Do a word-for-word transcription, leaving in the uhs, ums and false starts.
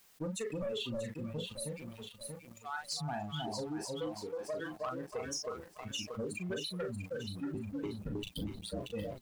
Once or twice she learned to push her smile she always always on her face, and she closed her lips firmly and she couldn't keep herself in.